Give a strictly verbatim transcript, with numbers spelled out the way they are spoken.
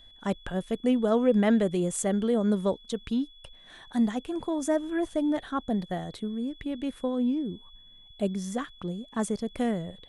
I perfectly well remember the assembly on the Vulture Peak, and I can cause everything that happened there to reappear before you, exactly as it occurred.